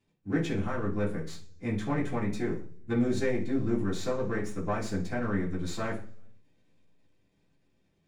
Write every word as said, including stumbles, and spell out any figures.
Rich in hieroglyphics, in twenty twenty-two, the Musée du Louvre celebrates the bicentenary of the decipher.